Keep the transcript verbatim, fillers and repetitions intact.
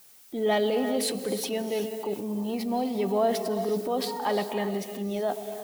La ley de supresión del comunismo llevó a estos grupos a la clandestinidad.